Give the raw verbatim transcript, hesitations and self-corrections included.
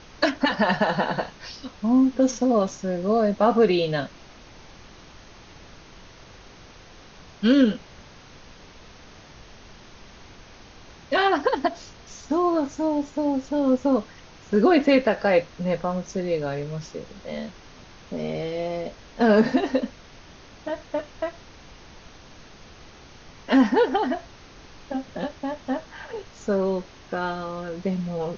ほんとそう、すごいバブリーな。うん。ああ、そうそうそうそうそう。すごい背高いね、パームツリーがありますよね。へえ、うん。そうか。でも、